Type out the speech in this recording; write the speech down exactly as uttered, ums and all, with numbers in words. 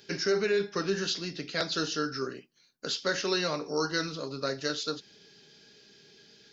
contributed prodigiously to cancer surgery, especially on organs of the digestive system.